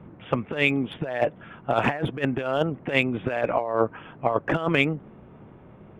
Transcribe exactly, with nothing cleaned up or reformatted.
some things that uh, has been done, things that are are coming.